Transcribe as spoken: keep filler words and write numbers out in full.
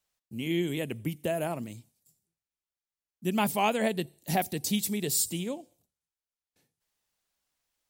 No, he had to beat that out of me. Did my father had to have to teach me to steal?